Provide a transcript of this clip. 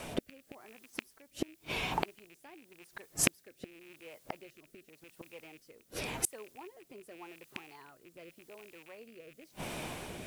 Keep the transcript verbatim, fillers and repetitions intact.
to pay for under the subscription. And if you decide to do the subscription, you get additional features, which we'll get into. So one of the things I wanted to point out is that if you go into radio, this